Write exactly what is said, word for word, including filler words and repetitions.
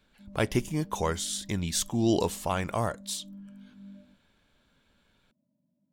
by taking a course in the School of Fine Arts.